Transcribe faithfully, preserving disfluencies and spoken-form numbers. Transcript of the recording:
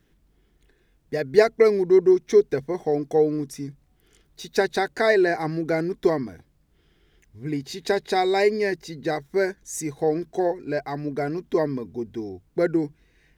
Biabia kple ŋuɖoɖo tso teƒe xɔŋkɔwo ŋuti. Tsitsatsa kae le amuganutoa me? Ʋlitsitsatsa lae nye tsidzaƒe si xɔ ŋkɔ le amuganutoa me godoo kpe ɖo